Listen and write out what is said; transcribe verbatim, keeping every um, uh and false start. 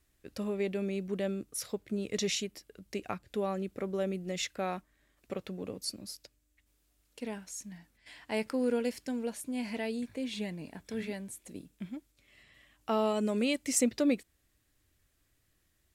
toho vědomí budeme schopni řešit ty aktuální problémy dneška pro tu budoucnost. Krásné. A jakou roli v tom vlastně hrají ty ženy a to ženství? Uh-huh. Uh, no my ty symptomy,